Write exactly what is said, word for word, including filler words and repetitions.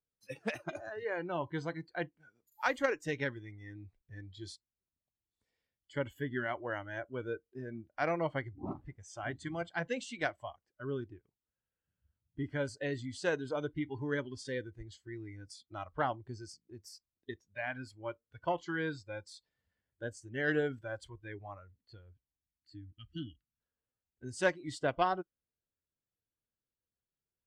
uh, yeah, no, because like I, I, I try to take everything in and just try to figure out where I'm at with it. And I don't know if I can pick a side too much. I think she got fucked. I really do. Because as you said, there's other people who are able to say other things freely, and it's not a problem because it's it's it's that is what the culture is. That's that's the narrative. That's what they wanted to to. Mm-hmm. And the second you step out of